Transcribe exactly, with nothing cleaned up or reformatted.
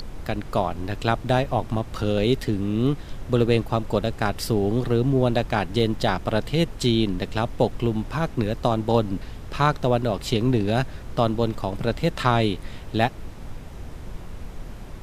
กันก่อนนะครับได้ออกมาเผยถึงบริเวณความกดอากาศสูงหรือมวลอากาศเย็นจากประเทศจีนนะครับปกคลุมภาคเหนือตอนบนภาคตะวันออกเฉียงเหนือตอนบนของประเทศไทยและ